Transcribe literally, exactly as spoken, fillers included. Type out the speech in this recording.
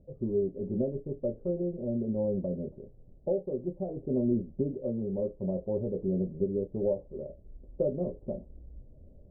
who is a geneticist by training and annoying by nature. Also, this hat is going to leave big ugly marks on my forehead at the end of the video, so watch for that. Bad note, thanks.